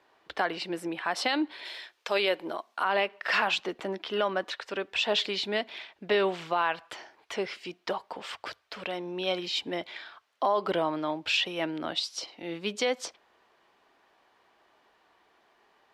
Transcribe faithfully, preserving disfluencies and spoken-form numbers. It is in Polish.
ptaliśmy z Michasiem, to jedno, ale każdy ten kilometr, który przeszliśmy, był wart tych widoków, które mieliśmy ogromną przyjemność widzieć.